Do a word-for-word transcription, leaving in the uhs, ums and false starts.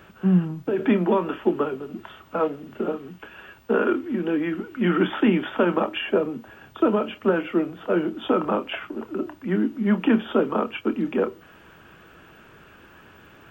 Mm. They've been wonderful moments, and um, uh, you know, you you receive so much um, so much pleasure and so so much. You you give so much, but you get